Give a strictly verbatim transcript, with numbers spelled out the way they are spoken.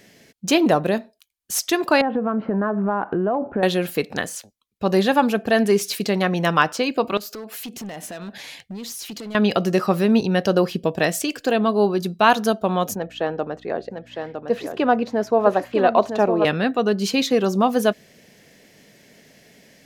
Dzień dobry. Z czym kojarzy Wam się nazwa Low Pressure Fitness? Podejrzewam, że prędzej z ćwiczeniami na macie i po prostu fitnessem, niż z ćwiczeniami oddechowymi i metodą hipopresji, które mogą być bardzo pomocne przy endometriozie. Przy endometriozie. Te wszystkie magiczne słowa Te za chwilę odczarujemy, słowa... bo do dzisiejszej rozmowy za...